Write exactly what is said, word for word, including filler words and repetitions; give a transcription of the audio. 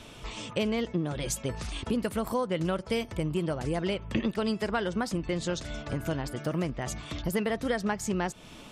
en el noreste. Viento flojo del norte tendiendo a variable con intervalos más intensos en zonas de tormentas. Las temperaturas máximas